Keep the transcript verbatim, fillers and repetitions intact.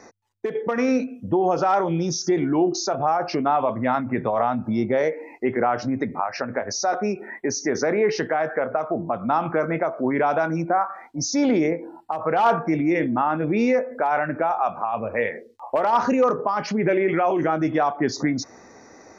टिप्पणी दो हज़ार उन्नीस के लोकसभा चुनाव अभियान के दौरान दिए गए एक राजनीतिक भाषण का हिस्सा थी। इसके जरिए शिकायतकर्ता को बदनाम करने का कोई इरादा नहीं था, इसीलिए अपराध के लिए मानवीय कारण का अभाव है। और आखिरी और पांचवी दलील राहुल गांधी की आपके स्क्रीन